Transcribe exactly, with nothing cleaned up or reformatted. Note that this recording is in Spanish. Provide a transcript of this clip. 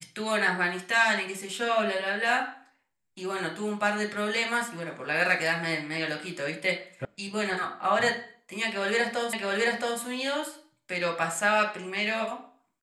estuvo en Afganistán y qué sé yo, bla, bla, bla. Y bueno, tuvo un par de problemas y bueno, por la guerra quedás medio, medio loquito, ¿viste? Y bueno, ahora tenía que volver a Estados, que volver a Estados Unidos, pero pasaba primero